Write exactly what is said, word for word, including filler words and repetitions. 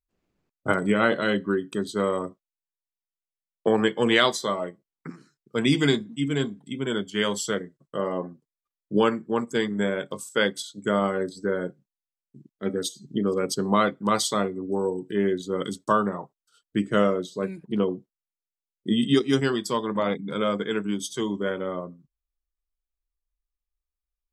Uh, yeah, I, I agree because uh, on the on the outside, and even in even in even in a jail setting, um, one one thing that affects guys that I guess you know that's in my my side of the world is uh, is burnout because like mm. you know you, you'll hear me talking about it in other interviews too that um,